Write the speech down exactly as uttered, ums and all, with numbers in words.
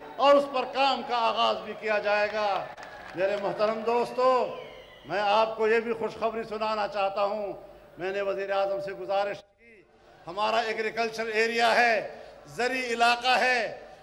और उस पर काम का आगाज भी किया जाएगा। मेरे मोहतरम दोस्तों, मैं आपको ये भी खुशखबरी सुनाना चाहता हूँ। मैंने वज़ीर आज़म से गुजारिश की, हमारा एग्रीकल्चर एरिया है, ज़री इलाका है,